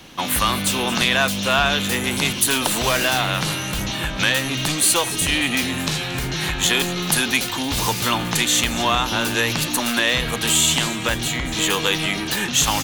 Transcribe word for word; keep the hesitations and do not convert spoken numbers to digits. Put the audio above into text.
Enfin tourner la page et te voilà. Mais d'où sors-tu ? Je te découvre planté chez moi avec ton air de chien battu. J'aurais dû changer.